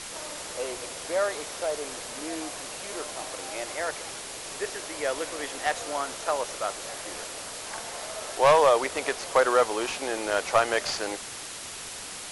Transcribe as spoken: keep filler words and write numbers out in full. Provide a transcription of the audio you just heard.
a very exciting new computer company. And Eric, this is the uh, LiquidVision X one. Tell us about this computer. Well, uh, we think it's quite a revolution in uh, trimix and